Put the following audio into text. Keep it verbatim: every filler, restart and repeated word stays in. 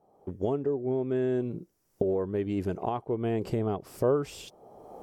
Wonder Woman or maybe even Aquaman came out first.